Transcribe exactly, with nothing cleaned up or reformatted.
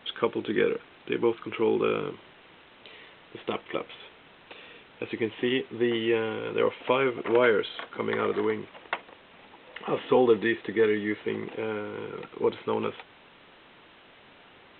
It's coupled together. They both control the, the snap flaps. As you can see, the uh, there are five wires coming out of the wing. I've soldered these together using uh, what is known as